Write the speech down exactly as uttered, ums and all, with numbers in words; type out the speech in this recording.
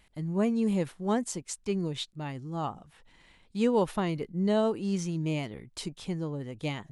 And when you have once extinguished my love, you will find it no easy matter to kindle it again.